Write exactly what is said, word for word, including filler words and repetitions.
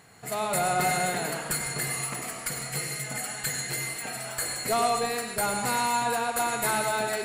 Govinda Madhava Nava